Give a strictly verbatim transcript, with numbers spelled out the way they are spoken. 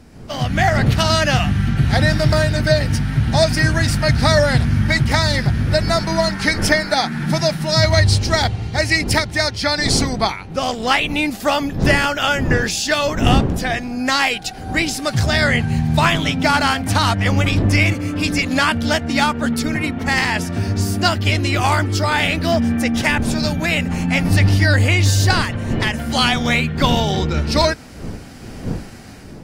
Americana! And in the main event, Aussie Reece McLaren became the number one contender for the flyweight strap as he tapped out Johnny Suba. The Lightning from Down Under showed up tonight. Reece McLaren finally got on top, and when he did, he did not let the opportunity pass. Snuck in the arm triangle to capture the win and secure his shot at flyweight gold. Jordan